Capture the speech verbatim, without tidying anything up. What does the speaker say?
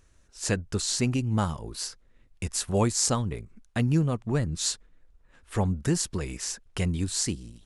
said the Singing Mouse, its voice sounding I knew not whence. From this place can you see